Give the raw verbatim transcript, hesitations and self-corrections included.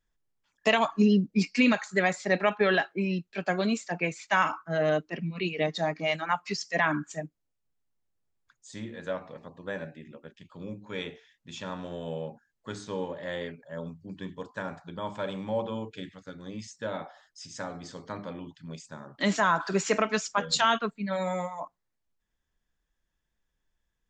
però il, il climax deve essere proprio la, il protagonista che sta uh, per morire, cioè che non ha più speranze. Sì, esatto, hai fatto bene a dirlo, perché comunque, diciamo, questo è, è un punto importante. Dobbiamo fare in modo che il protagonista si salvi soltanto all'ultimo istante. Esatto, che sia proprio Eh, spacciato fino